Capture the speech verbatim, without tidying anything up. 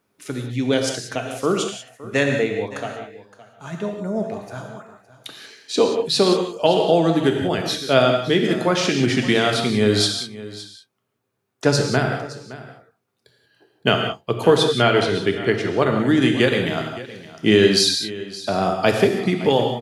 for the U S to cut first, then they will cut. I don't know about that one. So, so all, all really good points. Uh, maybe the question we should be asking is, does it matter? Now, of course it matters in the big picture. What I'm really getting at is, uh, I think people